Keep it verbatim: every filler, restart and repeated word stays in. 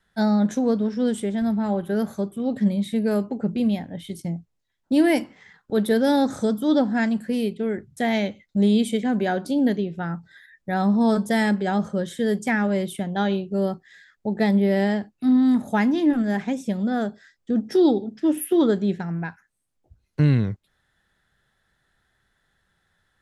嗯，出国读书的学生的话，我觉得合租肯定是一个不可避免的事情，因为我觉得合租的话，你可以就是在离学校比较近的地方，然后在比较合适的价位选到一个我感觉嗯环境什么的还行的，就住住宿的地方吧。嗯，